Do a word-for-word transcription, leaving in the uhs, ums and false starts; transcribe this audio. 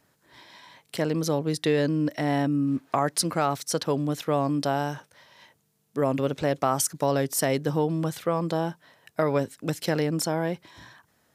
Kelly was always doing um, arts and crafts at home with Rhonda. Rhonda would have played basketball outside the home with Rhonda, or with, with Killian, sorry.